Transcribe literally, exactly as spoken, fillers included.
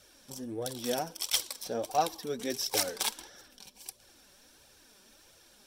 in one year, so off to a good start.